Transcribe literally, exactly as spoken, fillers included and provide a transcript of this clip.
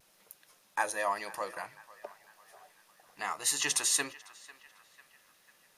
as they are in your program. Now, this is just a simple